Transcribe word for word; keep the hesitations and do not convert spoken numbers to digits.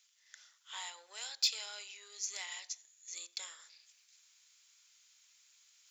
I will tell you that they done.